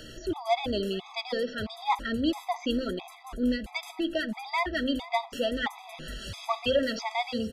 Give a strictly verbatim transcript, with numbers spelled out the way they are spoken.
Su lugar en el Ministerio de Familia a Mirta Simone, una técnica de larga militancia en arte. Volvieron a allanar el